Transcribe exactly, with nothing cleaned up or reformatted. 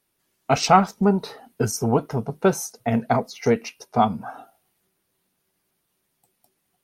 A shaftment is the width of the fist and outstretched thumb.